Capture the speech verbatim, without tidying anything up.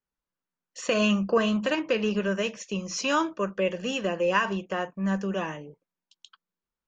Se encuentra en peligro de extinción por pérdida de hábitat natural.